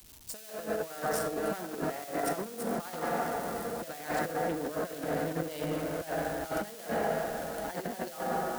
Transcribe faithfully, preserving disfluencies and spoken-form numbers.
So that it works, so you come to bed, it's something surprising that I actually do work at a given day, but I'll tell you, I didn't have the